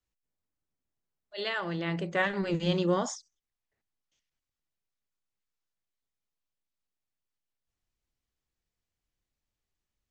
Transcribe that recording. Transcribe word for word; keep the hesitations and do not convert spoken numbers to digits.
Hola, hola, ¿qué tal? Muy bien, ¿y vos?